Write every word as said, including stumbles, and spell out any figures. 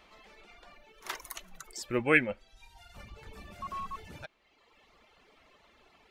Spróbujmy.